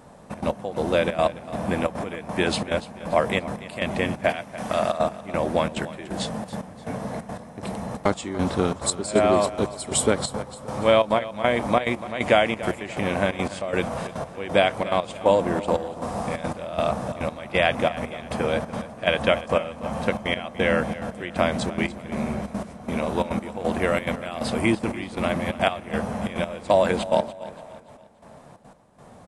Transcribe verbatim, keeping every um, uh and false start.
and they'll pull the lead out, and then they'll put in bismuth or in Kent Impact, uh, you know, ones or twos. Got you into specific well, respects? Well, my, my, my, my guiding for fishing and hunting started way back when I was twelve years old, and uh, you know, my dad got me into it at a duck club, took me out there three times a week, and you know, lo and behold, here I am now. So he's the reason I'm out here. You know, it's all his fault.